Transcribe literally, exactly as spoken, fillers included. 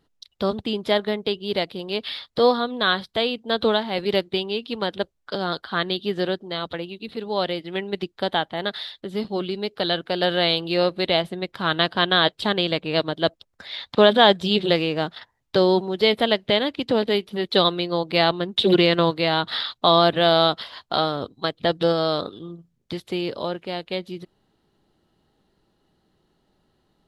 तो हम तीन चार घंटे की रखेंगे, तो हम नाश्ता ही इतना थोड़ा हैवी रख देंगे कि मतलब खा- खाने की जरूरत ना पड़े, क्योंकि फिर वो अरेंजमेंट में दिक्कत आता है ना। जैसे होली में कलर कलर रहेंगे और फिर ऐसे में खाना खाना अच्छा नहीं लगेगा, मतलब थोड़ा सा अजीब लगेगा। तो मुझे ऐसा लगता है ना कि थोड़ा सा जैसे चाउमीन हो गया, मंचूरियन हो गया, और अ, अ, मतलब अ, जैसे और क्या क्या चीज।